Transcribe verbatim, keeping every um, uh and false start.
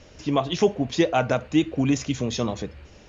qui marche. Il faut copier, adapter, coller ce qui fonctionne en fait.